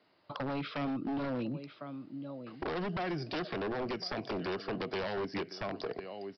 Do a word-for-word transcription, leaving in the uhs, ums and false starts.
away from knowing. Away from knowing. Well, everybody's different. Everyone gets something different, but they always get something. They always